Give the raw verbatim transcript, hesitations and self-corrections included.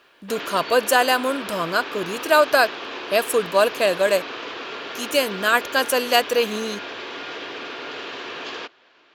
दुखापत जाल्या म्हूण धोंगां करीत रावतात हे फुटबॉल खेळगडे. कितें नाटकां चल्ल्यांत रे हीं!